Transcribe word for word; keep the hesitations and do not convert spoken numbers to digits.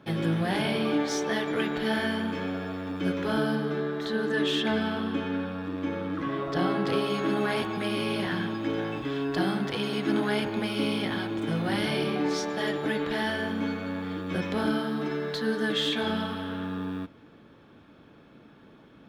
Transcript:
And the waves that repel the boat to the shore don't even wake me up, don't even wake me up. The waves that repel the boat to the shore.